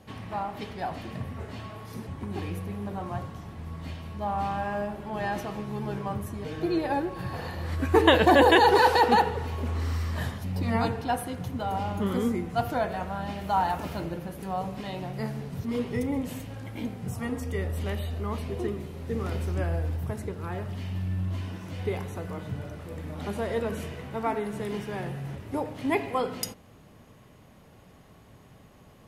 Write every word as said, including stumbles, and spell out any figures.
Da fikk vi alltid det. Undervisning med Danmark. Da må jeg som god nordmann si billig øl. Tuborg Classic, da, mm. da føler jeg meg, da er jeg på Tønderfestival med en gang. Ja. Min yndlings svenske slash norske ting, det må altså være friske rejer. Det er så godt. Og så ellers, hvad var det jeg sagde med Sverige? Jo, knækbrød!